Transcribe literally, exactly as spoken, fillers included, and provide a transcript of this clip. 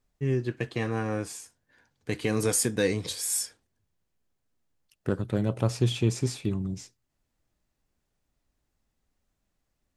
E de pequenas, pequenos acidentes. Pior que eu tô ainda pra assistir esses filmes.